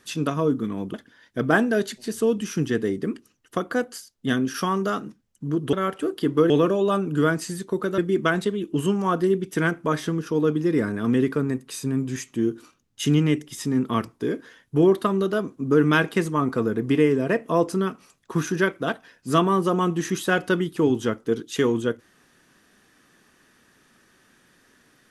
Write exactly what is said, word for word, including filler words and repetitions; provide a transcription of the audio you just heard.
için daha uygun oldular. Ya ben de açıkçası o düşüncedeydim. Fakat yani şu anda bu dolar artıyor ki böyle dolara olan güvensizlik o kadar bir bence bir uzun vadeli bir trend başlamış olabilir yani. Amerika'nın etkisinin düştüğü, Çin'in etkisinin arttığı. Bu ortamda da böyle merkez bankaları, bireyler hep altına koşacaklar. Zaman zaman düşüşler tabii ki olacaktır, şey olacak.